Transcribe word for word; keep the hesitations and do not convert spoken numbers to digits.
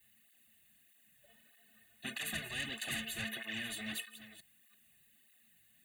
The different label types that can be used in this